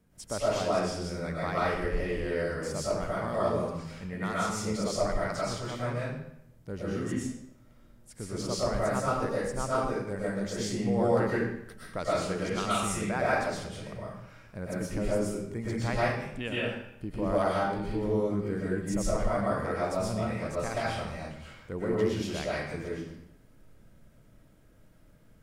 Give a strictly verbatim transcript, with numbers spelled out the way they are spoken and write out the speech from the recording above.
specializes in like buy here, pay here, or subprime car loans, and you're not, not seeing those subprime customers come in, there's a reason. It's because the subprime, it's not that they're, it's not that they're, they're, they're seeing more good customers, they're just not seeing bad customers anymore. And it's, and it's because, because things are tightening. Yeah. yeah. People, people are happy, people, they're, they're in the subprime market, have less money, have less cash on hand. Their wages are stagnant.